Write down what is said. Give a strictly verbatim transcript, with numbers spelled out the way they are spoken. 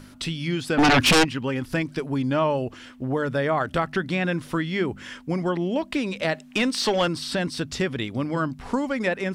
to use them interchangeably and think that we know where they are. Doctor Gannon, for you, when we're looking at insulin sensitivity, when we're improving that insulin